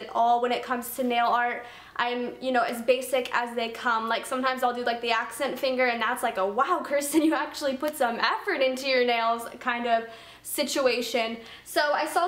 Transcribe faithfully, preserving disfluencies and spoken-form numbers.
all when it comes to nail art. I'm, you know, as basic as they come. Like sometimes I'll do like the accent finger and that's like a wow, Kirsten, you actually put some effort into your nails kind of situation. So I saw